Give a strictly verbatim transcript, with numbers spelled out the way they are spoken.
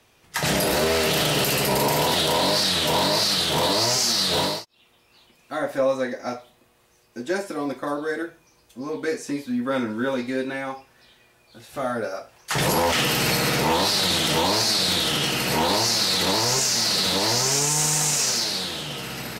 Alright fellas, I, I adjusted on the carburetor a little bit. Seems to be running really good now. Let's fire it up.